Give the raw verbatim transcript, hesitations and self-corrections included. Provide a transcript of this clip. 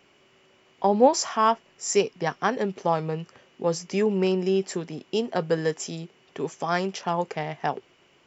almost half said their unemployment was due mainly to the inability to find childcare help